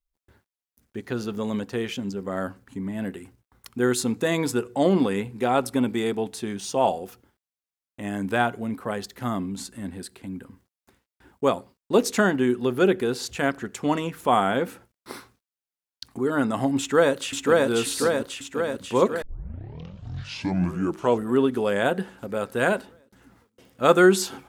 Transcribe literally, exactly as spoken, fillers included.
because of the limitations of our humanity. There are some things that only God's going to be able to solve, and that when Christ comes in his kingdom. Well, let's turn to Leviticus chapter twenty-five. We're in the home stretch, stretch, this stretch, stretch book. Stretch. Some of you are probably really glad about that. Others